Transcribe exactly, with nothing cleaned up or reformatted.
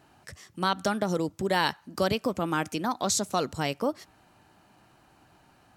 मापदण्डहरू पूरा गरेको प्रमाण दिन असफल भएको